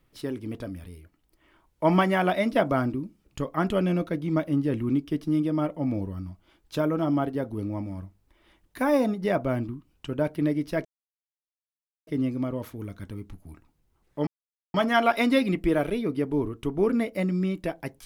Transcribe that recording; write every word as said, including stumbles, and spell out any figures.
achiel gi mita mia ariyo. Omanyala en jabandu, to anto aneno ka gima en jaluo nikech nyinge mar omurwano chalo na mar jagweng'wa moro. Ka en jabandu to dakine gi chak nyinge mar Wafula kata Wepukulu. Omanyala en jahigni piero ariyo gi aboro to borne en mita achiel